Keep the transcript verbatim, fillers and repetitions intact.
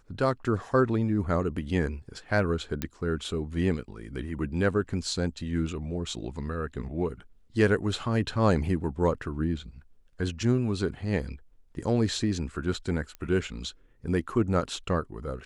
The doctor hardly knew how to begin, as Hatteras had declared so vehemently that he would never consent to use a morsel of American wood. Yet it was high time he were brought to reason. As June was at hand, the only season for distant expeditions, and they could not start without